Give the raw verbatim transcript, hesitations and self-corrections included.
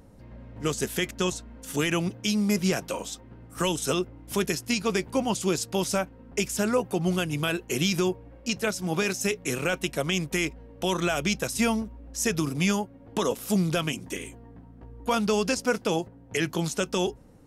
Los efectos fueron inmediatos. Russell fue testigo de cómo su esposa exhaló como un animal herido y tras moverse erráticamente por la habitación, se durmió profundamente. Cuando despertó, él constató